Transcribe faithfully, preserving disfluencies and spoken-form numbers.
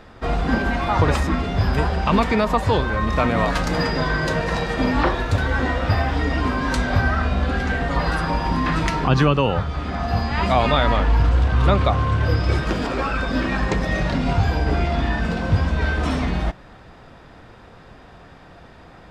これす甘くなさそうだよ、見た目は。味はどう？あ、甘い甘い。なんか